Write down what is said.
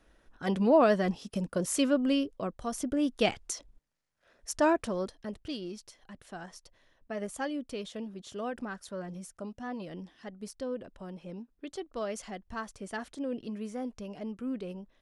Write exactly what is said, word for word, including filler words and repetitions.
and more than he can conceivably or possibly get. Startled and pleased, at first, by the salutation which Lord Maxwell and his companion had bestowed upon him, Richard Boyce had passed his afternoon in resenting and brooding